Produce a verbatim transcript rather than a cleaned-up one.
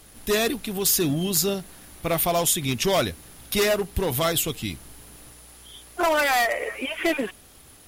critério que você usa para falar o seguinte, olha, quero provar isso aqui? Não, é, infelizmente,